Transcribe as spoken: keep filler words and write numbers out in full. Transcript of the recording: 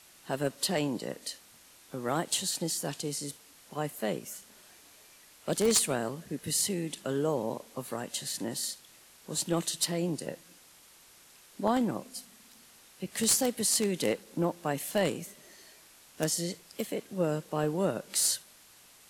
have obtained it, a righteousness that is, is by faith. But Israel, who pursued a law of righteousness, was not attained it. Why not? Because they pursued it not by faith, but as if it were by works.